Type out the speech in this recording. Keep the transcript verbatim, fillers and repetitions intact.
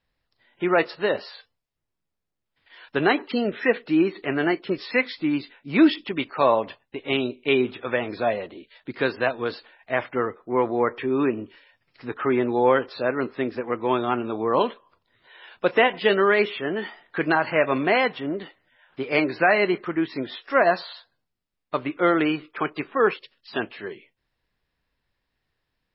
He writes this: the nineteen fifties and the nineteen sixties used to be called the age of anxiety because that was after World War Two and the Korean War, et cetera, and things that were going on in the world. But that generation could not have imagined the anxiety-producing stress of the early twenty-first century.